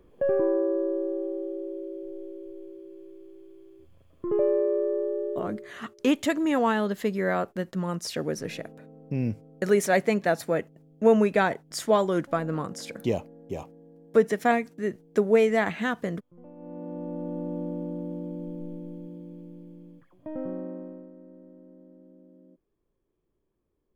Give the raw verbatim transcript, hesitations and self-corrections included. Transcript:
It took me a while to figure out that the monster was a ship. Mm. At least I think that's what, when we got swallowed by the monster. Yeah, yeah. But the fact that the way that happened.